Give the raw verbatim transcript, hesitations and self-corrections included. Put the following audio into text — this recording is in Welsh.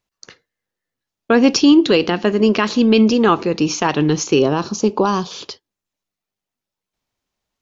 Roedd y tŷ'n dweud na fydden ni'n gallu mynd i nofio dydd Sadwrn y Sul achos ei gwallt.